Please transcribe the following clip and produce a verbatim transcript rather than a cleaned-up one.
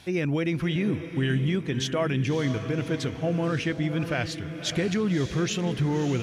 And waiting for you, where you can start enjoying the benefits of homeownership even faster. Schedule your personal tour with